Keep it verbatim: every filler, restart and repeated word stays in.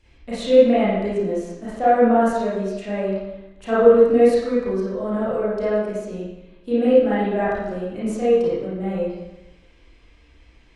A shrewd man of business, a thorough master of his trade, troubled with no scruples of honour or of delicacy, he made money rapidly and saved it when made.